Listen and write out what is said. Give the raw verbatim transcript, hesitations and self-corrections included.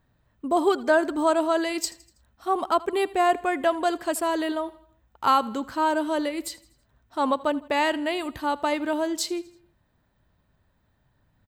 बहुत दर्द भऽ रहल अछि। हम अपने पैर पर डंबल खसा लेलहुँ, आब दुखा रहल अछि। हम अपन पैर नहि उठा पाबि रहल छी।